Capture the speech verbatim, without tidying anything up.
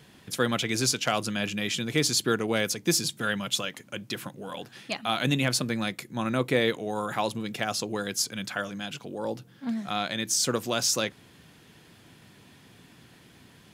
It's very much like, is this a child's imagination? In the case of Spirited Away, it's like, this is very much like a different world. Yeah. Uh, and then you have something like Mononoke or Howl's Moving Castle, where it's an entirely magical world. Mm-hmm. uh, and it's sort of less like